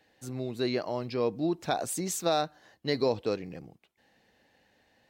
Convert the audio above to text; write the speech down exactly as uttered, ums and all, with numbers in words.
موزه آنجا بود تأسیس و نگهداری نمود.